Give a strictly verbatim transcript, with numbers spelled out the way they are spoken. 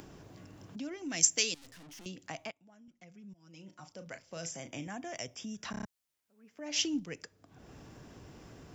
During my stay in the country, I ate one every morning after breakfast and another at tea time, a refreshing break.